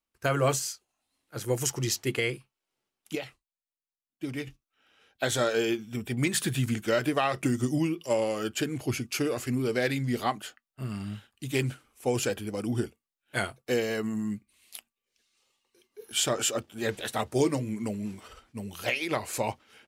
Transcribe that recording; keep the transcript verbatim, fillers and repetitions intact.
Der er vel også... Altså, hvorfor skulle de stikke af? Ja, det er jo det. Altså, øh, det, det mindste, de ville gøre, det var at dykke ud og tænde en projektør og finde ud af, hvad er det egentlig, vi er ramt. Mm. Igen, forudsatte, det var et uheld. Ja. Øhm, så så ja, altså, der er både nogle, nogle, nogle regler for,